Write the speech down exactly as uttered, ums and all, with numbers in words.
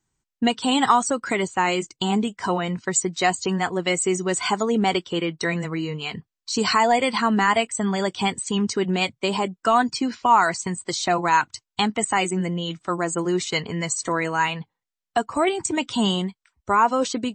McCain also criticized Andy Cohen for suggesting that Levises was heavily medicated during the reunion. She highlighted how Maddox and Layla Kent seemed to admit they had gone too far since the show wrapped, emphasizing the need for resolution in this storyline. According to McCain, Bravo should be